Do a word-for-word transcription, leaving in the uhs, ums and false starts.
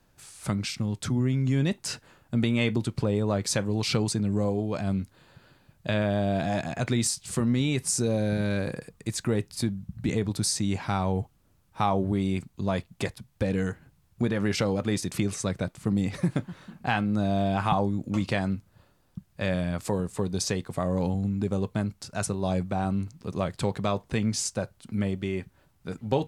functional touring unit and being able to play like several shows in a row. And uh, at least for me, it's uh, it's great to be able to see how how we like get better with every show. At least it feels like that for me. And uh, how we can uh, for for the sake of our own development as a live band, like talk about things that maybe both